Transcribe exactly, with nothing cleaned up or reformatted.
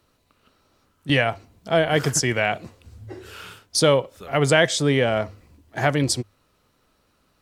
Yeah, I, I could see that. So, so I was actually uh, having some